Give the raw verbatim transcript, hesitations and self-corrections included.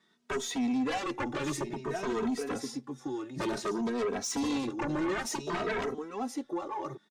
posibilidad de comprar ese tipo de futbolistas, ese tipo de futbolistas de la segunda de Brasil, como lo hace Ecuador, como lo hace Ecuador.